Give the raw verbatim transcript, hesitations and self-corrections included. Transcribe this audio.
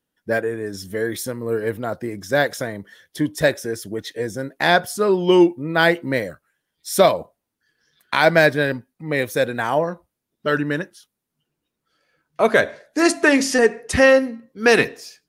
that it is very similar, if not the exact same, to Texas, which is an absolute nightmare. So I imagine it may have said an hour, thirty minutes. Okay. This thing said ten minutes.